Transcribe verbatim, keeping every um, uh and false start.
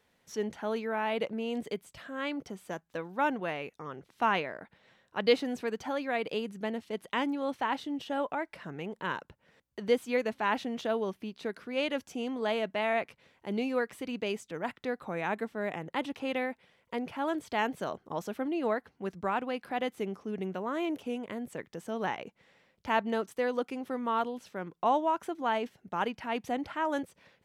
Telluride means it's time to set the runway on fire. Auditions for the Telluride AIDS Benefits annual fashion show are coming up. This year, the fashion show will feature creative team Leah Barrick, a New York City-based director, choreographer, and educator, and Kellen Stansel, also from New York, with Broadway credits including The Lion King and Cirque du Soleil. Tab notes they're looking for models from all walks of life, body types, and talents